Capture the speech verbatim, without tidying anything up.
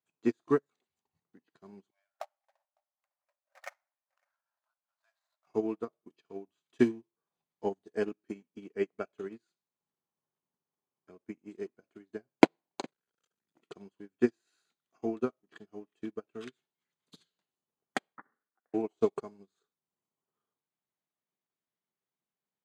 disc grip, which comes with a holder which holds two of the L P E eight batteries. L P E eight batteries there. It comes with this holder which can hold two batteries. Also comes